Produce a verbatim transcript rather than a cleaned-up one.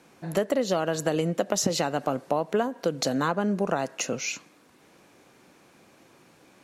Al cap de tres hores de lenta passejada pel poble, tots anaven borratxos.